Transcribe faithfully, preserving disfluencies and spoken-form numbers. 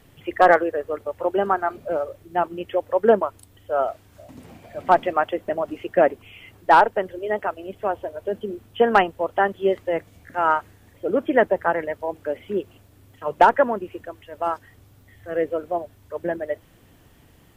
implicarea lui rezolvă problema, n-am, n-am nicio problemă să, să facem aceste modificări. Dar pentru mine, ca ministru al Sănătății, cel mai important este ca soluțiile pe care le vom găsi, sau dacă modificăm ceva, să rezolvăm problemele